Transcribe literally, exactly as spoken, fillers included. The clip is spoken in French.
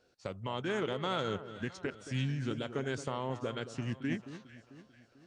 Ça demandait vraiment euh, l'expertise, de la connaissance, de la maturité.